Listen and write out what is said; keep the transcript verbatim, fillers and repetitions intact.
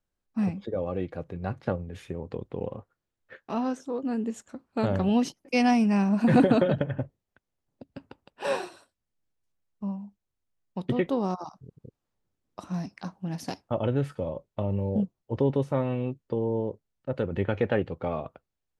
はい。こっちが悪いかってなっちゃうんですよ、弟は。ああ、そうなんですか。なんかはい。申し訳ないな。そうえ、結弟は、はい。あ、ごめんなさい。あ、あれですか、あの、うん。弟さんと、例えば出かけたりとか、